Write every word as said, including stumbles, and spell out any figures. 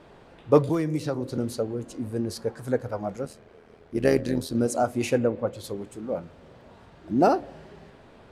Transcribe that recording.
በጎ የሚሰሩትንም ሰዎች ኢቭን እስከ ክፍለ ከተማ ድረስ የዳይ ድሪምስ መጽሐፍ የሸለምኳቸው ሰዎች ሁሉ አሉ እና